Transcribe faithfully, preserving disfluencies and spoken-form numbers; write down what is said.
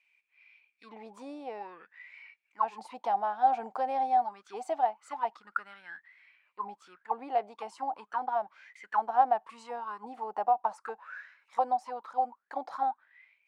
Il lui dit euh, « Moi, je ne suis qu'un marin, je ne connais rien au métier. » Et c'est vrai, c'est vrai qu'il ne connaît rien au métier. Pour lui, l'abdication est un drame. C'est un drame à plusieurs niveaux. D'abord parce que renoncer au trône contraint.